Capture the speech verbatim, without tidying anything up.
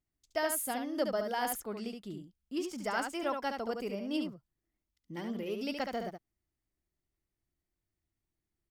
ಇಷ್ಟಾ ಸಣ್ದ್ ಬದ್ಲಾಸ್ಕೊಡ್ಲಿಕ್ಕಿ ಇಷ್ಟ್ ಜಾಸ್ತಿ ರೊಕ್ಕಾ ತೊಗೊತಿರೇನ್ ನೀವ್? ನಂಗ್ ರೇಗ್ಲಿಕತ್ತದ.